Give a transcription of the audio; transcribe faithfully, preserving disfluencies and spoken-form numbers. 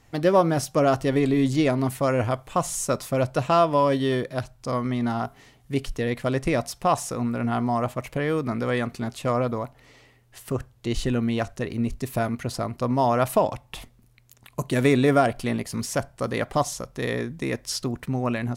Men det var mest bara att jag ville ju genomföra det här passet, för att det här var ju ett av mina viktigare kvalitetspass under den här marafartsperioden. Det var egentligen att köra då fyrtio kilometer i nittiofem procent av marafart. Och jag ville ju verkligen liksom sätta det passet. Det, det är ett stort mål i den här